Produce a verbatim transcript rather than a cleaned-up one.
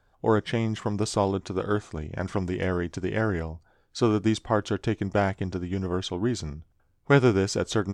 or a change from the solid to the earthly, and from the airy to the aerial, so that these parts are taken back into the universal reason, whether this at certain